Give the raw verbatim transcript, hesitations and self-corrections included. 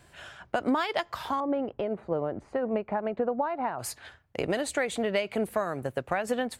But might a calming influence soon be coming to the White House? The administration today confirmed that the president's